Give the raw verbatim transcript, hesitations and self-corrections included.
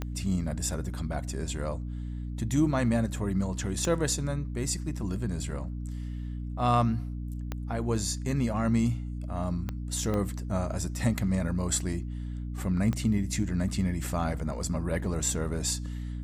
eighteen, I decided to come back to Israel to do my mandatory military service and then basically to live in Israel. Um, I was in the Army, um, served uh, as a tank commander mostly from nineteen eighty-two to nineteen eighty-five, and that was my regular service.